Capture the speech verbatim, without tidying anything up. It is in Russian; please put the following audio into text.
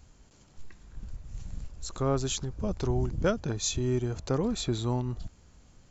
сказочный патруль пятая серия второй сезон